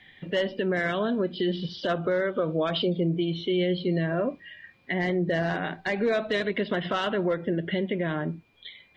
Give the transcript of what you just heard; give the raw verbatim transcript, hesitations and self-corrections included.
Bethesda, Maryland, which is a suburb of Washington, D C, as you know. And uh, I grew up there because my father worked in the Pentagon.